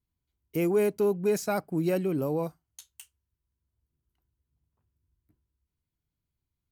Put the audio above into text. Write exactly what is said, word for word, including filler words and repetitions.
ewé tó gbé sáàkù yẹ́lò lọ́wọ́.